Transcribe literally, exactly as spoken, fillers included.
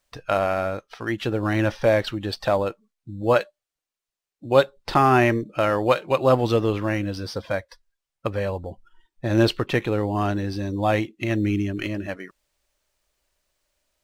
uh, for each of the rain effects, we just tell it what what time or what what levels of those rain is this effect available. And this particular one is in light and medium and heavy.